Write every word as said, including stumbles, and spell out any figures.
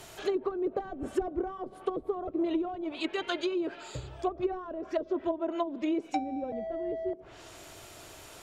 Цей комітет забрав сто сорок мільйонів, і ти тоді їх попіарився, що повернув двісті мільйонів.